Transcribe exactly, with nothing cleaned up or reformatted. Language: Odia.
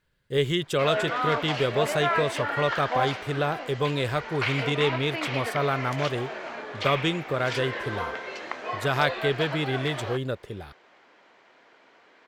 ଏହି ଚଳଚ୍ଚିତ୍ରଟି ବ୍ୟବସାୟିକ ସଫଳତା ପାଇଥିଲା ଏବଂ ଏହାକୁ ହିନ୍ଦୀରେ 'ମିର୍ଚ୍ଚ ମସାଲା' ନାମରେ ଡବିଂ କରାଯାଇଥିଲା, ଯାହା କେବେ ବି ରିଲିଜ୍ ହୋଇନଥିଲା ।